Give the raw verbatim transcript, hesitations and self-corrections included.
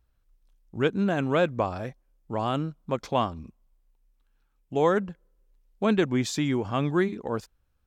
Written and read by Ron McClung. Lord, when did we see you hungry or